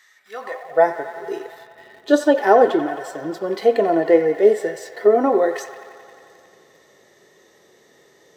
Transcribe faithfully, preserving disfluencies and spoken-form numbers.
You'll get rapid relief. Just like allergy medicines, when taken on a daily basis, Karuna works